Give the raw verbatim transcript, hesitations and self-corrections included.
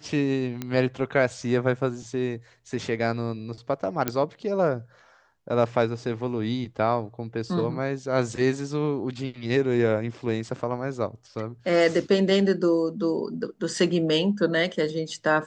meritocracia vai fazer você, você chegar no- nos patamares. Óbvio que ela, ela faz você evoluir e tal, como pessoa, Uhum. mas às vezes o, o dinheiro e a influência falam mais alto, sabe? É, dependendo do, do, do, do segmento, né, que a gente está